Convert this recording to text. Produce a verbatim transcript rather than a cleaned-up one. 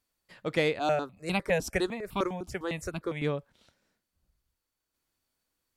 OK, uh, jinak Screamy formu třeba něco takového.